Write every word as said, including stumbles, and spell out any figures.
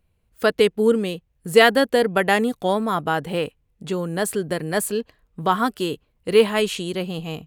فتع پور میں زیادہ تر بڈانی قوم آباد ہے جو نسل در نسل وہاں کے رہائشی رہے ہیں ۔